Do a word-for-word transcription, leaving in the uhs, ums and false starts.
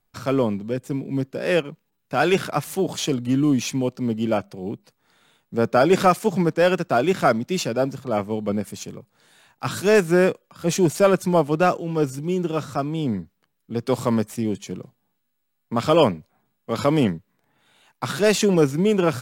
חלון, בעצם הוא מתאר תהליך הפוך של גילוי שמות מגילת רות, והתהליך ההפוך מתאר את התהליך האמיתי שאדם צריך לעבור בנפש שלו. אחרי זה, אחרי שהוא עושה על עצמו עבודה, הוא מזמין רחמים לתוך המציאות שלו. מחלון, רחמים. אחרי שהוא מזמין רחמים,